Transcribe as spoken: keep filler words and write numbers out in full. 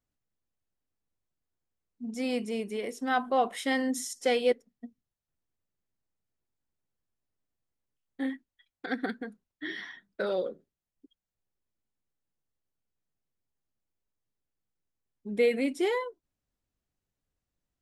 जी जी जी, इसमें आपको ऑप्शंस चाहिए तो- तो दे दीजिए।